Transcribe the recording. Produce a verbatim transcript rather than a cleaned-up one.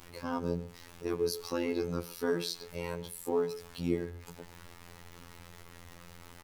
common. It was played in the first and fourth gear.